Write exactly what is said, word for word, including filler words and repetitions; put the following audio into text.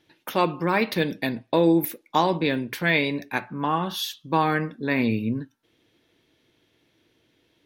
Club Brighton and Hove Albion train at Marsh Barn Lane.